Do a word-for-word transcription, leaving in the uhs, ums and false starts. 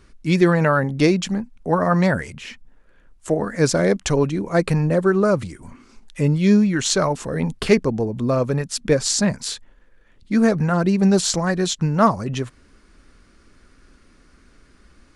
either in our engagement or our marriage. For, as I have told you, I can never love you, and you yourself are incapable of love in its best sense. You have not even the slightest knowledge of